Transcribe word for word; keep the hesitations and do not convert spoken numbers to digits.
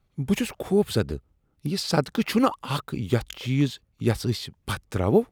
بہٕ چھس خوفزدہ۔ یہ صدقہٕ چھنہٕ اکھ یتھ چیز یس أسۍ پتھ ترٛاوو۔